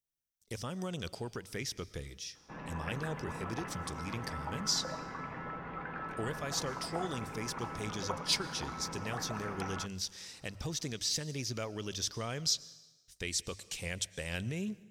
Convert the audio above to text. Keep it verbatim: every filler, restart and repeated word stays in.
If I'm running a corporate Facebook page, am I now prohibited from deleting comments? Or if I start trolling Facebook pages of churches denouncing their religions and posting obscenities about religious crimes, Facebook can't ban me?